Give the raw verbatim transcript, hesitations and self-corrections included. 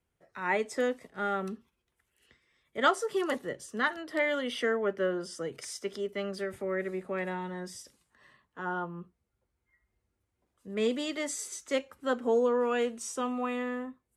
I took. Um, it also came with this. Not entirely sure what those, like, sticky things are for, to be quite honest. Um, maybe to stick the Polaroids somewhere.